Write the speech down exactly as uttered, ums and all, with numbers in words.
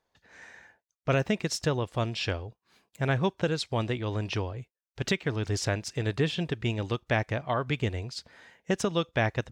But I think it's still a fun show, and I hope that it's one that you'll enjoy, particularly since, in addition to being a look back at our beginnings, it's a look back at the